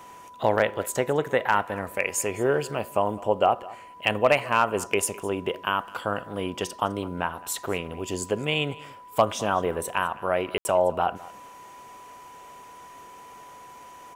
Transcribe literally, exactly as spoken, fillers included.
All right, let's take a look at the app interface. So here's my phone pulled up, and what I have is basically the app currently just on the map screen, which is the main functionality of this app, right? It's all about